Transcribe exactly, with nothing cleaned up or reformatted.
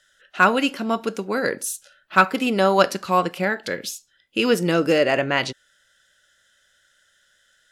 How would he come up with the words? How could he know what to call the characters? He was no good at imagining.